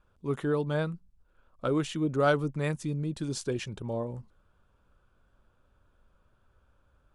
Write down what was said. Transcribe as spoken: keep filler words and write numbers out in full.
Look here, old man, I wish you would drive with Nancy and me to the station tomorrow.